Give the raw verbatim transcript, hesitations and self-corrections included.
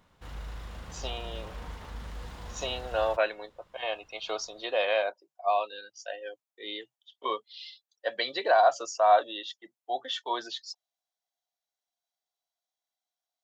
Sim, sim, não, vale muito a pena. E tem show assim direto e tal, né? Nessa época. E, tipo, é bem de graça, sabe? Acho que poucas coisas que